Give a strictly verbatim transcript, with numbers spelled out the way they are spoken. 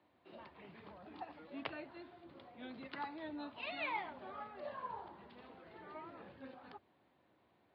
You take this? You want to get right here in the... Ew!